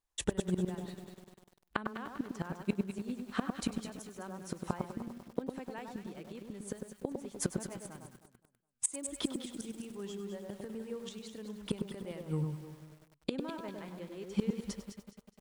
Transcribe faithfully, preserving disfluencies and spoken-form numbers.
Sprechen. Am Nachmittag üben Sie, Handtücher zusammenzufalten und vergleichen die Ergebnisse, um sich zu verbessern. Sempre que um dispositivo ajuda, a família o registra num pequeno caderno. Immer wenn ein Gerät hilft,